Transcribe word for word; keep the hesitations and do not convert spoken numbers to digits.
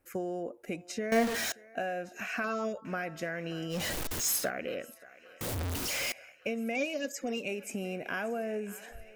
full picture of how my journey started. In May of twenty eighteen, I was